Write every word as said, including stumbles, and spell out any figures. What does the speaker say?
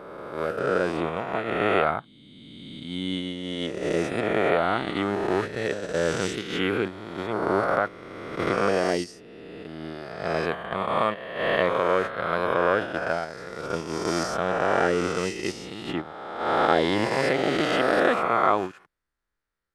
Aí